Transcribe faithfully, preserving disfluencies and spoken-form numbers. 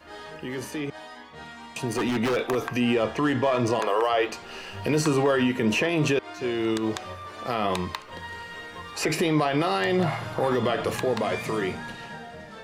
You can see that you get with the uh, three buttons on the right, and this is where you can change it to um, sixteen by nine or go back to four by three.